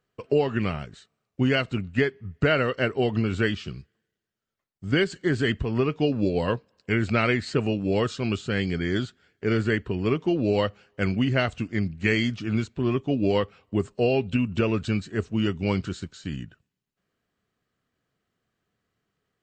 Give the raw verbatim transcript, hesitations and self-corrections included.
to organize. We have to get better at organization. This is a political war. It is not a civil war. Some are saying it is. It is a political war, and we have to engage in this political war with all due diligence if we are going to succeed.